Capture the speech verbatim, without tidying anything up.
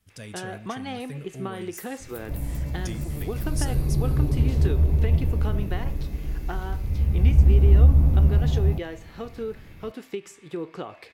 data. Uh, my name is Miley Curseword, and welcome back. Welcome to YouTube. Thank you for coming back. Uh, in this video, I'm gonna show you guys how to how to fix your clock.